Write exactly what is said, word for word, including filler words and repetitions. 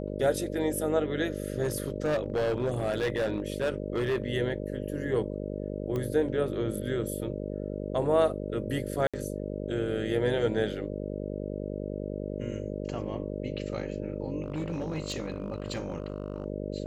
Gerçekten insanlar böyle fast food'a bağımlı hale gelmişler. Öyle bir yemek kültürü yok. O yüzden biraz özlüyorsun. Ama e, Big Fives e, yemeni öneririm. Hmm, tamam. Big Five. Onu duydum ama hiç yemedim. Bakacağım orada.